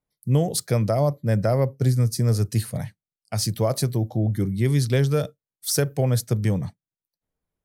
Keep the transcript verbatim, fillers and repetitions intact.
но скандалът не дава признаци на затихване, а ситуацията около Георгиева изглежда все по-нестабилна.